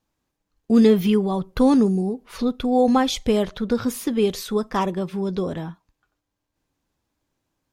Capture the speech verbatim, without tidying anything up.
O navio autônomo flutuou mais perto de receber sua carga voadora.